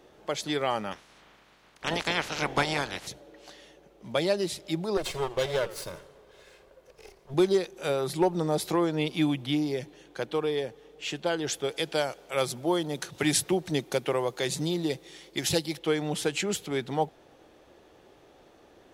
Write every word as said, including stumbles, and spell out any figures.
пошли рано. Они, конечно же, боялись. Боялись, и было чего бояться. Были э, злобно настроенные иудеи, которые считали, что это разбойник, преступник, которого казнили, и всякий, кто ему сочувствует, мог